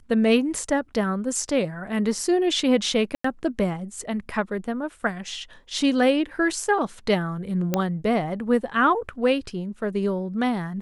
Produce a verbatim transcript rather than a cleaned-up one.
The maiden stepped down the stair, and as soon as she had shaken up the beds and covered them afresh, she laid herself down in one bed without waiting for the old man,